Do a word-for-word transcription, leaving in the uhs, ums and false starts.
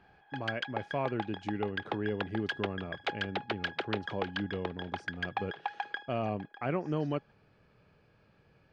my my father did judo in Korea when he was growing up, and you know Koreans call it judo and all this and that. But um, I don't know much